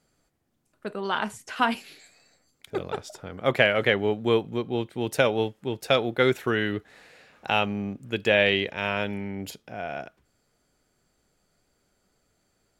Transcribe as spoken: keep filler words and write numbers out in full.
for the last time. For the last time. Okay, okay. We'll we'll we'll we'll tell. We'll we'll tell. We'll go through um, the day and. Uh,